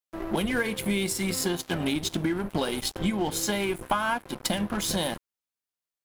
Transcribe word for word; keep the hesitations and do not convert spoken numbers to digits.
When your H V A C system needs to be replaced, you will save five to ten percent